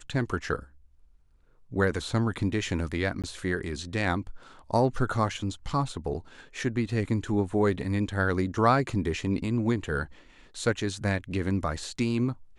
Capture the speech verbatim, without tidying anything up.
Temperature. Where the summer condition of the atmosphere is damp, all precautions possible should be taken to avoid an entirely dry condition in winter, such as that given by steam,